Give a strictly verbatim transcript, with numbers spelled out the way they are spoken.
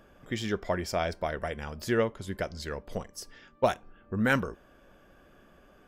increases your party size by, right now it's zero because we've got zero points. But remember,